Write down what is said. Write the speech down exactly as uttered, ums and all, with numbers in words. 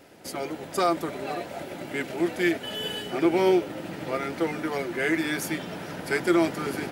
చాలా ఉత్సాహంతో ఉన్నారు. మీ పూర్తి అనుభవం వారంతా ఉండి వాళ్ళని గైడ్ చేసి చైతన్యవంతం చేసి